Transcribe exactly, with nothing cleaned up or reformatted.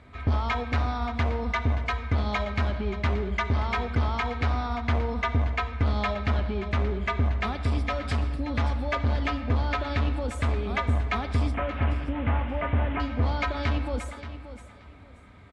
Calma, amor, calma, bebê. Calma, amor, calma, bebê. Antes de eu te empurrar, vou dar linguada em você. Antes de eu te empurrar, vou dar linguada em você.